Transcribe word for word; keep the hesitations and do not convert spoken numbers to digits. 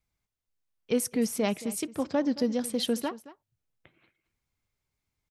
Est-ce que c'est accessible pour toi de te dire ces choses-là?